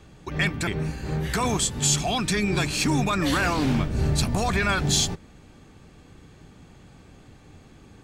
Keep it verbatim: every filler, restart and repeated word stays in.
Empty. Ghosts haunting the human realm. Subordinates